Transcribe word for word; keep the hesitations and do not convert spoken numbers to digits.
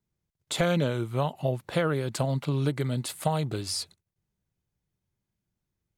turnover of periodontal ligament fibers.